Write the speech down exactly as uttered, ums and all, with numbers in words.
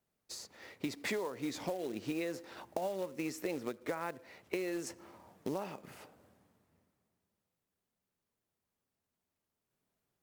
He's pure. He's holy. He is all of these things. But God is love.